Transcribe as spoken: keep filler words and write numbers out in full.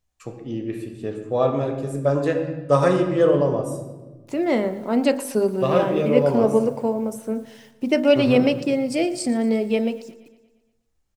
Çok iyi bir fikir. Fuar merkezi bence daha iyi bir yer olamaz. Değil mi? Ancak sığılır Daha iyi bir yani. yer Bir de olamaz. kalabalık olmasın. Bir de Hı böyle hı. yemek yeneceği için hani yemek